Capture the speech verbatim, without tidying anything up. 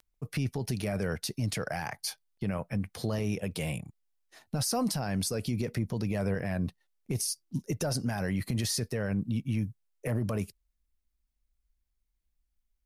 of people together to interact, you know, and play a game. Now, sometimes like you get people together and it's, it doesn't matter. You can just sit there and you, you everybody